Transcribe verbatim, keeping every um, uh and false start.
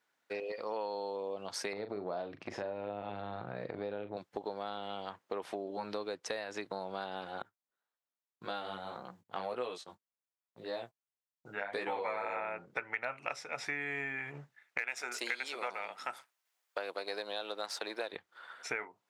Eh, o no sé, pues igual quizá eh, ver algo un poco más profundo, ¿cachai? Así como más, más amoroso, ¿ya? Ya, como para Pero terminar así en ese, sí, en ese tono. para, para que terminarlo tan solitario. Sí,